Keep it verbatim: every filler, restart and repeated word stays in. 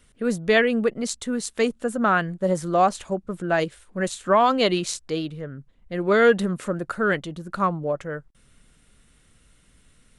He was bearing witness to his faith as a man that has lost hope of life, when a strong eddy stayed him, and whirled him from the current into the calm water.